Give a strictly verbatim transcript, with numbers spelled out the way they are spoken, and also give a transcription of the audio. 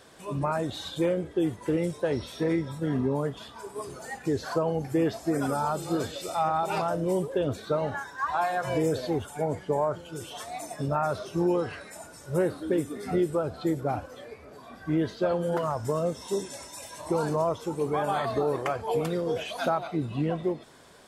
mais cento e trinta e seis milhões que são destinados à manutenção desses consórcios nas suas respectivas cidades. Isso é um avanço que o nosso governador Ratinho está pedindo